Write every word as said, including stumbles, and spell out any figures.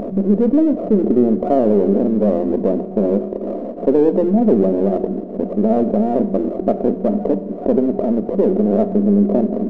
He did not seem to be entirely involved in the Dutch forest, for there was another young lad, with large eyes and speckled jacket, sitting upon the twig and watching him intently.